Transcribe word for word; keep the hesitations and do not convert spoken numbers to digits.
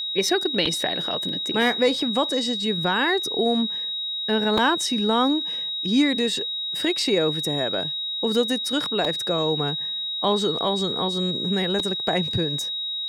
is ook het meest veilige alternatief. Maar weet je, wat is het je waard om een relatie lang hier dus frictie over te hebben? Of dat dit terug blijft komen als een, als een, als een nee, letterlijk pijnpunt?